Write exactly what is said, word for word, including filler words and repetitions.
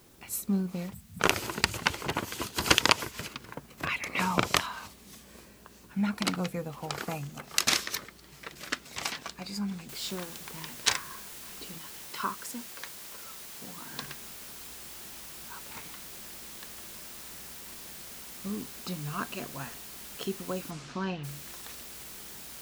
a smoother, I don't know, uh, I'm not going to go through the whole thing, but I just want to make sure that uh, I do nothing toxic or, okay. Ooh, do not get wet. Keep away from flame.